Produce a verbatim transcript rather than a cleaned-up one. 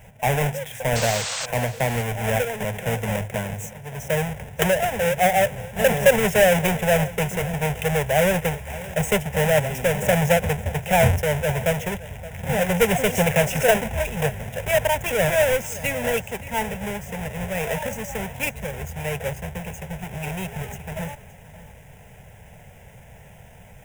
I wanted to find out how my family would react when I told them my plans. Is it the same? And I, I, I, some people say I'm going to run big city, going to the middle, but I really think a city to another, it's what sums up the, the character of, of the country. Yeah, the biggest city in the country is completely different. Yeah, but I think yeah. tourists do make it kind of more similar in a way. Because there's so few tourists in Lagos, I think it's a completely unique and it's a fantastic